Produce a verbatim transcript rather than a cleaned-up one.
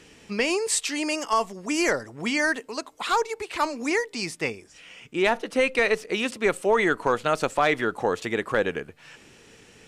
Mainstreaming of weird. Weird. Look, how do you become weird these days? You have to take, a, it's, it used to be a four-year course, now it's a five-year course to get accredited.